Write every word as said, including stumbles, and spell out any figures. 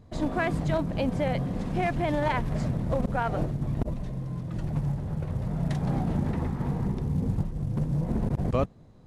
From Crest jump into hairpin left over gravel. But